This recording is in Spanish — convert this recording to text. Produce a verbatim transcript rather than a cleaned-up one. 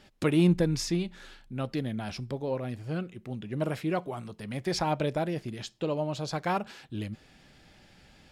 print en sí no tiene nada, es un poco organización y punto. Yo me refiero a cuando te metes a apretar y decir, esto lo vamos a sacar, le